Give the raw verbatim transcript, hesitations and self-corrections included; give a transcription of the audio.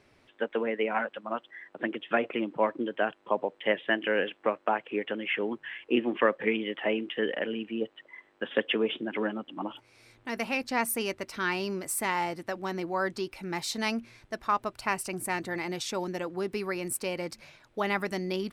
that the way they are at the minute. I think it's vitally important that that pop-up test centre is brought back here to Inishowen, even for a period of time, to alleviate the situation that we're in at the minute. Now, the H S E at the time said that when they were decommissioning the pop-up testing centre in Inishowen, that it would be reinstated whenever the need